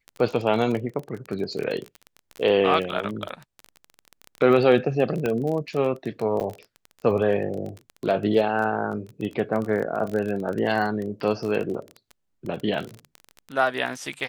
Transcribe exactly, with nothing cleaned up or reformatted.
pues pasaban en México porque pues yo soy de ahí. Ah, Eh, claro, claro. pero pues ahorita sí he aprendido mucho, tipo, sobre la DIAN y qué tengo que ver en la DIAN y todo eso de la, la DIAN. La DIAN, sí que